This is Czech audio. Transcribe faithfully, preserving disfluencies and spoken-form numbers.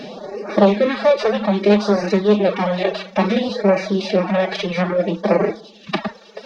Nejprve celý komplex zdědit nechal jet v padlých masích sněhové křížové výpravy.